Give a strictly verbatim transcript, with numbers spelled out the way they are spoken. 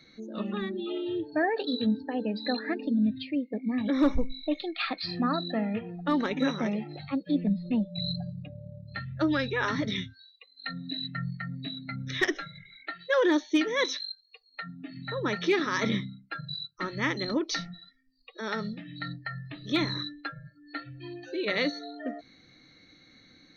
So funny. Bird-eating spiders go hunting in the trees at night. Oh. They can catch small birds, oh my god, lizards, and even snakes. Oh my god. No one else see that? Oh my god. On that note, um, yeah. See you guys.